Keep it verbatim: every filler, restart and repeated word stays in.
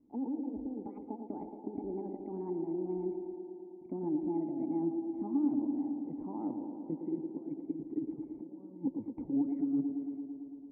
And anybody that's seen Black Saint, or anybody who knows what's going on in Marine Land, what's going on in Canada right now, it's horrible, man. It's horrible. It's, it's like, it's, it's a form of torture